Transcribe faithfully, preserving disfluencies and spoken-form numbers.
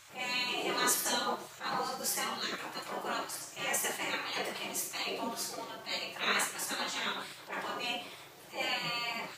é, em relação ao uso do celular. Então, procuramos essa ferramenta que eles têm, todos os pontapés traz para a sala de aula, para poder é,